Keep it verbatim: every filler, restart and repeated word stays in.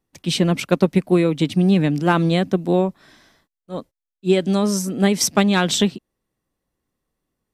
się na przykład opiekują dziećmi. Nie wiem, dla mnie to było no, jedno z najwspanialszych